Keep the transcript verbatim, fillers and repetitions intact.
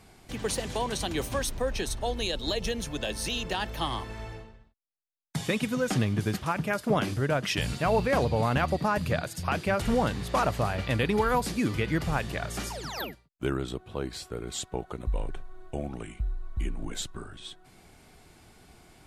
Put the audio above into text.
fifty percent bonus on your first purchase only at legends with a Z dot com. Thank you for listening to this Podcast One production. Now available on Apple Podcasts, Podcast One, Spotify, and anywhere else you get your podcasts. There is a place that is spoken about only in whispers.